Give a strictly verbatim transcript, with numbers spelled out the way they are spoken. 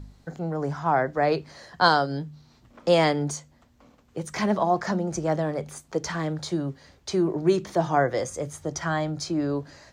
working really hard, right? Um, and it's kind of all coming together, and it's the time to to reap the harvest. It's the time to